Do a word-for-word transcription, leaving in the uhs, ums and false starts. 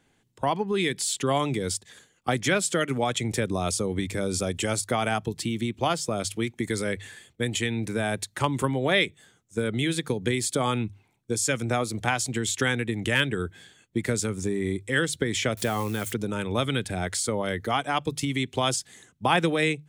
Probably its strongest. I just started watching Ted Lasso because I just got Apple T V Plus last week because I mentioned that Come From Away, the musical based on the seven thousand passengers stranded in Gander because of the airspace shutdown after the nine eleven attacks. So I got Apple T V Plus. By the way,